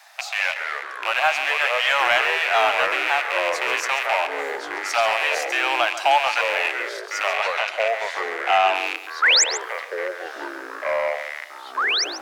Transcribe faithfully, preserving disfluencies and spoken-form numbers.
But it has been a year already, uh, nothing happened to me so far. So he's still like taller than me. So, um,